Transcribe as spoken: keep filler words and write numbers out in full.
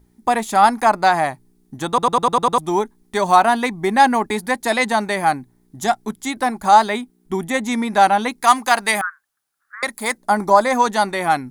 ਪਰੇਸ਼ਾਨ ਕਰਦਾ ਹੈ ਜਦੋਂ ਮਜ਼ਦੂਰ ਤਿਉਹਾਰਾਂ ਲਈ ਬਿਨਾਂ ਨੋਟਿਸ ਦੇ ਚਲੇ ਜਾਂਦੇ ਹਨ ਜਾਂ ਉੱਚੀ ਤਨਖ਼ਾਹ ਲਈ ਦੂਜੇ ਜ਼ਿਮੀਂਦਾਰਾਂ ਲਈ ਕੰਮ ਕਰਦੇ ਹਨ। ਫਿਰ ਖੇਤ ਅਣਗੌਲੇ ਹੋ ਜਾਂਦੇ ਹਨ।